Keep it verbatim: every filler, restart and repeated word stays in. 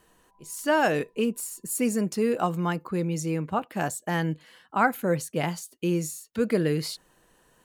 So it's season two of my Queer Museum podcast, and our first guest is Boogaloo.